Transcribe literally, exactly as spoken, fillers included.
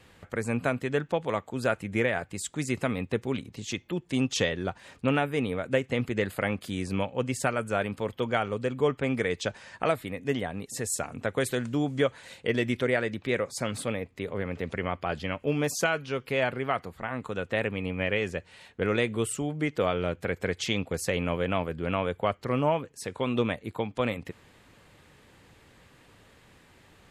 Rappresentanti del popolo accusati di reati squisitamente politici, tutti in cella. Non avveniva dai tempi del franchismo o di Salazar in Portogallo o del golpe in Grecia alla fine degli anni sessanta. Questo è il dubbio e l'editoriale di Piero Sansonetti, ovviamente in prima pagina. Un messaggio che è arrivato, Franco da Termini Imerese, ve lo leggo subito al tre tre cinque sei nove nove due nove quattro nove. Secondo me i componenti